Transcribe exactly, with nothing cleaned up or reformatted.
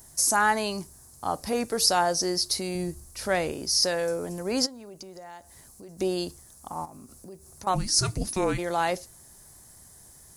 assigning uh, paper sizes to trays. So, and the reason you would do that would be, um, would probably simplify your life.